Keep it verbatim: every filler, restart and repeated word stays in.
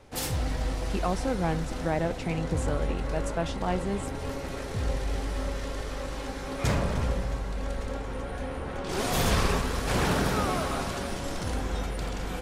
He also runs Rideout Training Facility that specializes